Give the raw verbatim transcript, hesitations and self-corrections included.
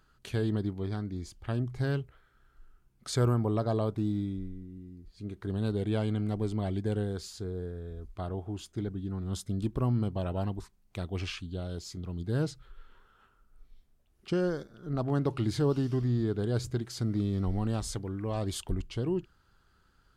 και με τη βοήθεια της PrimeTel. Ξέρουμε πολλά καλά ότι η συγκεκριμένη εταιρεία είναι μια από τις μεγαλύτερες ε, παρόχους τηλεπικοινωνιών στην Κύπρο με παραπάνω από διακόσιες χιλιάδες συνδρομητές. Και να πούμε το κλισέ ότι η εταιρεία στήριξε την Ομόνοια σε πολλά δύσκολους καιρούς.